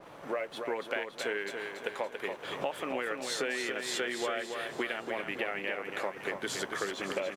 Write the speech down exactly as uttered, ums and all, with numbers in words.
ropes brought back to the cockpit. Often we're at sea in a seaway, we don't want to be going out of the cockpit. This is a cruising boat.